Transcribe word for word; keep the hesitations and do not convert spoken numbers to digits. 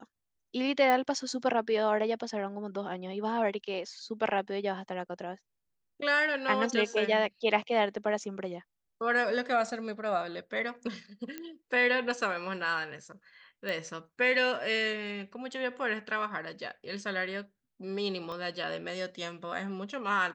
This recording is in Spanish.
Y literal pasó súper rápido, ahora ya pasaron como dos años y vas a ver que es súper rápido y ya vas a estar acá otra vez. Claro, A no, no ya ser que sé. ya quieras quedarte para siempre ya. Por lo que va a ser muy probable, pero, pero no sabemos nada en eso, de eso. Pero, eh, ¿cómo yo voy a poder trabajar allá? Y el salario mínimo de allá de medio tiempo es mucho más alto.